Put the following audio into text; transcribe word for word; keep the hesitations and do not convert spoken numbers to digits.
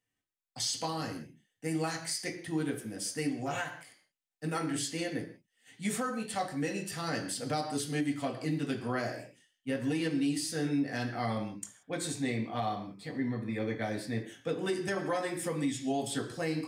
a spine. They lack stick-to-itiveness. They lack an understanding. You've heard me talk many times about this movie called Into the Gray. You had Liam Neeson and, um, what's his name? Um, can't remember the other guy's name. But they're running from these wolves. They're playing